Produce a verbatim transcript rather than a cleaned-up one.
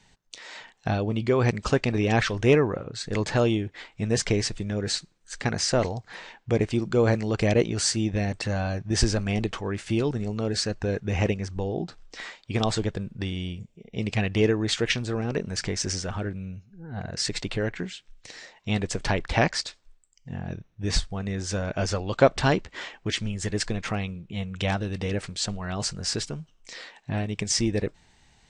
Uh, when you go ahead and click into the actual data rows, it'll tell you, in this case, if you notice, it's kind of subtle, but if you go ahead and look at it, you'll see that uh, this is a mandatory field, and you'll notice that the, the heading is bold. You can also get the, the any kind of data restrictions around it. In this case, this is one hundred sixty characters, and it's of type text. Uh, this one is uh, as a lookup type, which means that it's going to try and, and gather the data from somewhere else in the system. Uh, and you can see that it